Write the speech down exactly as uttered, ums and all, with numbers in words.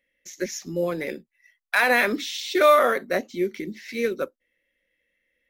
this morning, and I'm sure that you can feel the